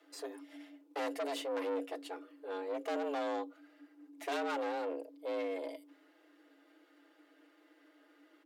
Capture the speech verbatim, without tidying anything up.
있어요. 네, 뚜렷이 많이 느꼈죠. 어, 일단은 뭐 드라마는 이